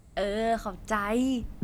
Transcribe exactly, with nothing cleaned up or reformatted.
เออขอบใจ